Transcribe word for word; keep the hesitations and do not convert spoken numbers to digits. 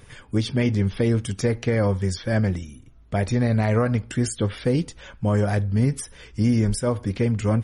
which made him fail to take care of his family. But in an ironic twist of fate, Moyo admits he himself became drawn